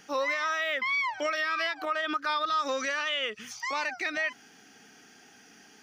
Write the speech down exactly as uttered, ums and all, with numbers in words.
हो गया है पुलियां दे कोले मुकाबला हो गया है पर कहंदे